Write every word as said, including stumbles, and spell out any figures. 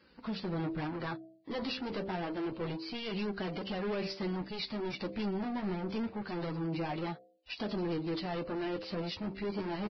Kështu do në pranga. Nga dëshmit e para dhe në polici, riu ka deklaruar se nuk ishte në shtëpinë në momentin kur ka ndodhur ngjarja. shtatëmbëdhjetë vjeçari përmerret sërish në pyetje nga